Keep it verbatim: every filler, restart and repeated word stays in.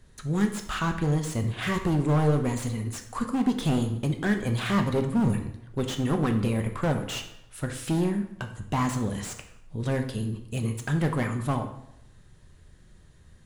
Once populous and happy royal residence quickly became an uninhabited ruin, which no one dared approach, for fear of the basilisk lurking in its underground vault.